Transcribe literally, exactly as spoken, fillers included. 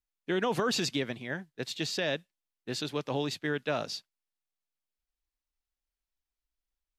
There are no verses given here. That's just said, this is what the Holy Spirit does.